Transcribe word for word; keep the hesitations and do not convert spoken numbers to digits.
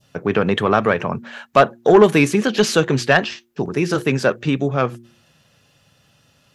like we don't need to elaborate on. But all of these, these are just circumstantial. These are things that people have